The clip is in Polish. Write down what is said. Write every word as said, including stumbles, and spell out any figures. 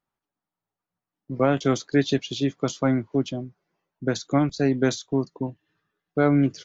"Walczył skrycie przeciwko swoim chuciom, bez końca i bez skutku, pełni